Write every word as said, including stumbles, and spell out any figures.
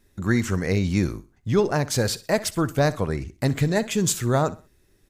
degree from A U, you'll access expert faculty and connections throughout